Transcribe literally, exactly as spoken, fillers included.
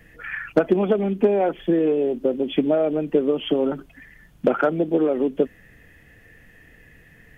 Lastimosamente, hace aproximadamente dos horas, bajando por la ruta